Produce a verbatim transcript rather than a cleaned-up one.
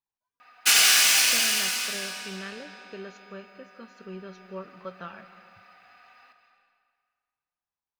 Fueron las pruebas finales de los cohetes construidos por Goddard.